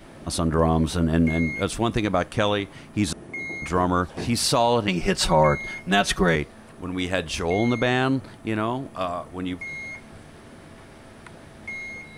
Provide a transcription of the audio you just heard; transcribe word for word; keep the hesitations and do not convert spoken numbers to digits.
on drums, and, and, and that's one thing about Kelly. He's a drummer. He's solid, and he hits hard, and that's great. When we had Joel in the band, you know, uh, when you